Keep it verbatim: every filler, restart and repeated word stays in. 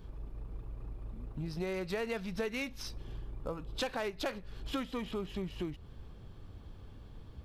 Nic nie jedzie, nie widzę nic. Czekaj, czekaj, stój, stój, stój, stój, stój.